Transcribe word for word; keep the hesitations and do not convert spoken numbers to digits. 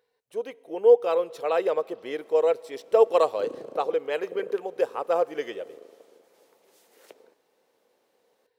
যদি কোনো কারণ ছাড়াই আমাকে বের করার চেষ্টাও করা হয় তাহলে ম্যানেজমেন্টের মধ্যে হাতাহাতি লেগে যাবে।